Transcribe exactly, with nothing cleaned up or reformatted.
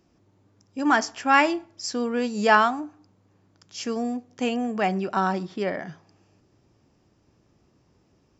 you must try Shan Rui Tang when you are here